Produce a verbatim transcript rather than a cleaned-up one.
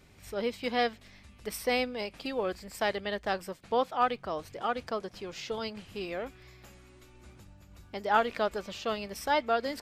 So if you have the same uh, keywords inside the meta tags of both articles, the article that you're showing here and the article that are showing in the sidebar, then it's